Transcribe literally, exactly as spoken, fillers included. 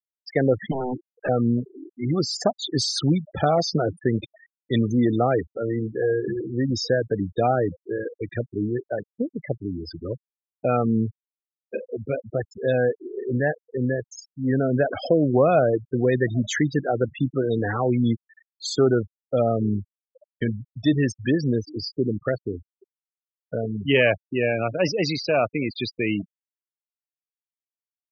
It's kind of, um, he was such a sweet person, I think, in real life. I mean, uh, really sad that he died uh, a couple of years, I think a couple of years ago. Um, but but uh, in that in that you know in that whole word, the way that he treated other people and how he sort of um, did his business is still impressive. Um, yeah, yeah. As, as you say, I think it's just the